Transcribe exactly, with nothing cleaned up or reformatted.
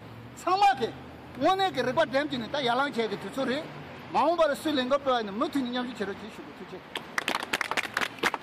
상마게 원에 그 레바 댐지는 다 야랑 제게 두 소리 마음바를 쓸린 거 빼는 무튼 인형이 제로 주시고 두지